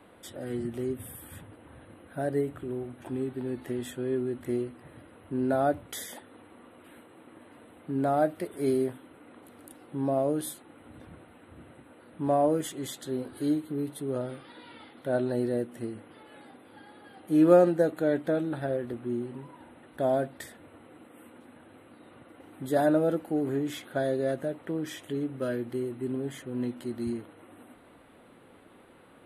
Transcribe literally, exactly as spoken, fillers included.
शायद हर एक लोग नींद में थे, सोए हुए थे। Not not a mouse mouse string, एक भी चूहा टाल नहीं रहे थे। Even the cattle had been taught, जानवर को भी सिखाया गया था टू स्लीप बाय डे, दिन में सोने के लिए।